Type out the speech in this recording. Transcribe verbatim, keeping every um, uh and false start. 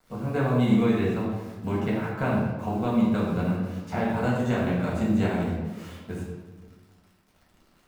상대방이 이거에 대해서 뭐 이렇게 약간 거부감이 있다보다는 잘 받아주지 않을까, 진지하게. 그래서